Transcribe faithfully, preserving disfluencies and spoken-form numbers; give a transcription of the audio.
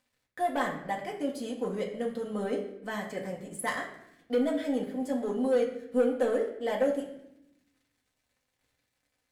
Cơ bản đạt các tiêu chí của huyện nông thôn mới và trở thành thị xã. Đến năm hai nghìn không trăm bốn mươi, hướng tới là đô thị